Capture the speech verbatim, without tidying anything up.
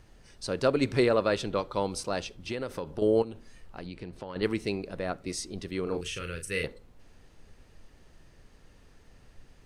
So w p elevation dot com slash Jennifer Bourne. Uh, you can find everything about this interview and all the show notes there.